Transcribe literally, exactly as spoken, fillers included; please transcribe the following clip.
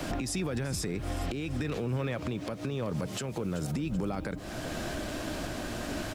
इसी वजह से एक दिन उन्होंने अपनी पत्नी और बच्चों को नजदीक बुलाकर